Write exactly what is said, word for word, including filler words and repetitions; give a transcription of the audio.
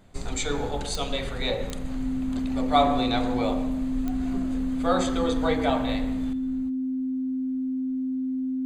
I'm sure we'll hope to someday forget, but probably never will. First, there was breakout day.